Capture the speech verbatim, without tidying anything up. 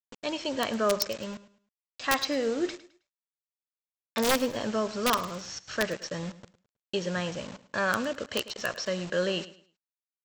anything that involves getting tattooed, and anything that involves Lars Frederiksen is amazing. Uh, I'm going to put pictures up so you believe